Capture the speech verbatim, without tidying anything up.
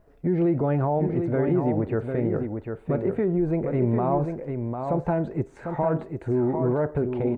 Usually going home, Usually it's very easy home, with your finger. With your finger. But if you're using, a, if mouse, you're using a mouse, sometimes it's sometimes hard it's to hard replicate